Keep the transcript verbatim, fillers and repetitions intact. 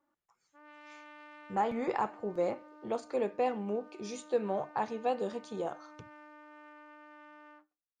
Maheu approuvait, lorsque le père Mouque justement arriva de Réquillart.